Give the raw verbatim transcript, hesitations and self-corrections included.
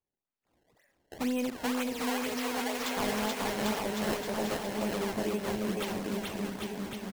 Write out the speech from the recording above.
Community, community, community, community,